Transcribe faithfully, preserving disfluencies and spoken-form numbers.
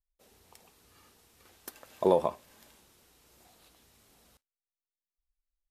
Aloha.